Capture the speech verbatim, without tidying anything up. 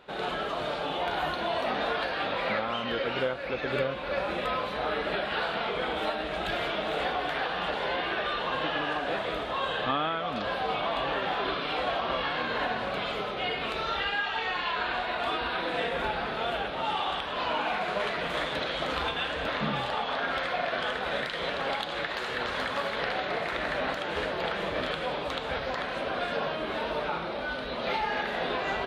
Nah, lite gräs, lite gräs. Nej, men...